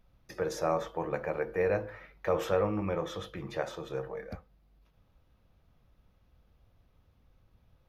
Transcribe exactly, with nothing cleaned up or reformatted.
dispersados por la carretera causaron numerosos pinchazos de rueda.